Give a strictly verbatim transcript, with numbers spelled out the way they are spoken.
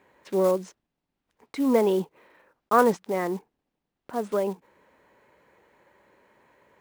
worlds. Too many. Honest, man. Puzzling.